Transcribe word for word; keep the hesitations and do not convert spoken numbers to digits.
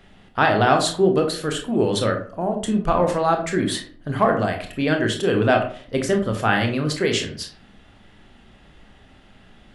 I allow school books for schools are all too powerful, abstruse, and hard-like to be understood without exemplifying illustrations.